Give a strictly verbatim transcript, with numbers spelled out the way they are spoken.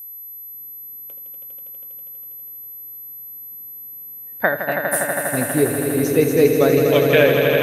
Perfect. Thank you. You stay safe, buddy. Okay.